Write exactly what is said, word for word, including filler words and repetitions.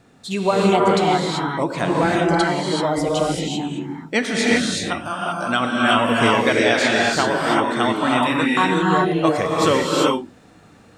You weren't at the time. Okay. You weren't at the time. The laws are changing now. Interesting. Now, now, okay, I've got to ask you, California, California native? I'm New York. Okay, so, so